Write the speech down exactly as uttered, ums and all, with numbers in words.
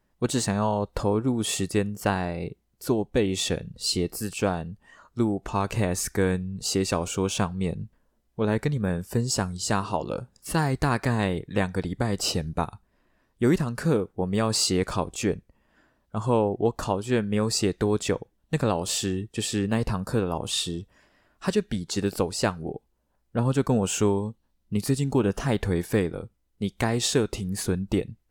我只想要投入时间在做备审、写自传、录 podcast 跟写小说上面。我来跟你们分享一下好了，在大概两个礼拜前吧，有一堂课我们要写考卷，然后我考卷没有写多久，那个老师就是那一堂课的老师，他就笔直的走向我，然后就跟我说，你最近过得太颓废了，你该设停损点。